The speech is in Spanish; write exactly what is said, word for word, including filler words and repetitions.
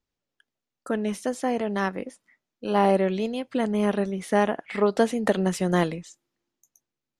Con estas aeronaves, la aerolínea planea realizar rutas internacionales.